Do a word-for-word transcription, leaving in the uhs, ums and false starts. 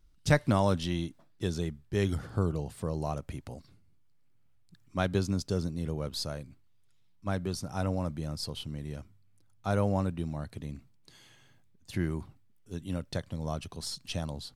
technology is a big hurdle for a lot of people. My business doesn't need a website. My business, I don't want to be on social media. I don't want to do marketing through, you know, technological channels.